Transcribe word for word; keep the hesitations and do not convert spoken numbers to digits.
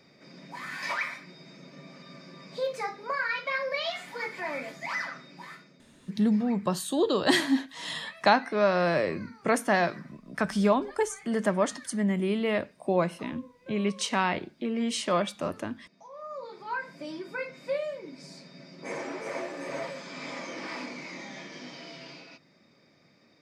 He took my ballet slippers. Любую посуду как э, просто как емкость для того, чтобы тебе налили кофе или чай или еще что-то.